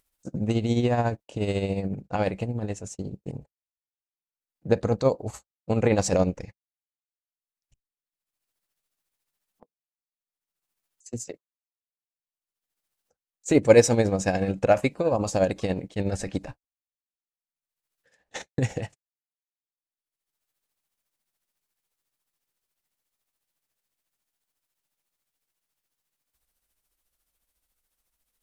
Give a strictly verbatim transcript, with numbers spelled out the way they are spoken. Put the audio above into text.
Diría que, a ver, ¿qué animal es así? Bien. De pronto, uf, un rinoceronte. Sí, sí. Sí, por eso mismo, o sea, en el tráfico vamos a ver quién, quién no se quita.